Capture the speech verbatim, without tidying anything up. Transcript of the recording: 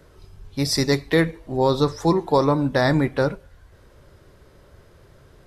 He selected was a full column diameter